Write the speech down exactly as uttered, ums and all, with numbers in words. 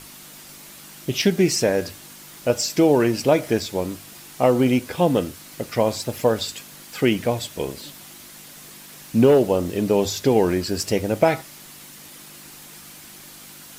It should be said that stories like this one are really common across the first three Gospels. No one in those stories is taken aback.